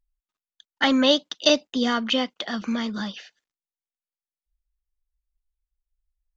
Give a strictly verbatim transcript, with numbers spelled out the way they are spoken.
I make it the object of my life.